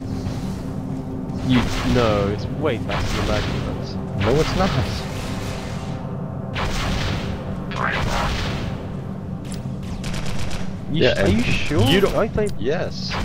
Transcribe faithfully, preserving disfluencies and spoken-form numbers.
You no, it's way faster than Magnum's. No, it's not. You yeah, are you sure? You don't. I played. Yes.